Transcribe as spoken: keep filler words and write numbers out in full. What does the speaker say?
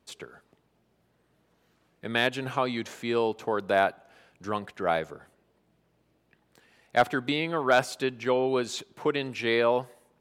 sister. Imagine how you'd feel toward that drunk driver. After being arrested, Joe was put in jail